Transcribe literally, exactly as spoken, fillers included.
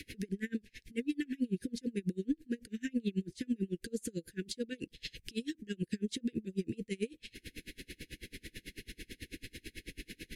Việt Nam. Nếu như năm hai nghìn không trăm mười bốn mới có hai nghìn một trăm mười một cơ sở khám chữa bệnh ký hợp đồng khám chữa bệnh bảo hiểm y tế